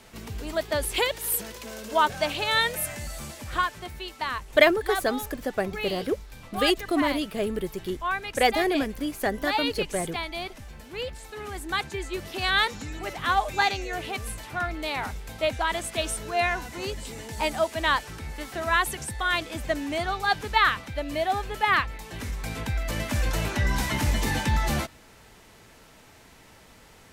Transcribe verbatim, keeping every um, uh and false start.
We lift those hips, walk the hands, hop the feet back. ప్రముఖ సంస్కృత పండితురాలు వేద్ కుమారి ఘైమృతికి ప్రధానమంత్రి సంతాపం చెప్పారు. Reach through as much as you can without letting your hips turn there. They've got to stay square, reach, and open up. The thoracic spine is the middle of the back, the middle of the back.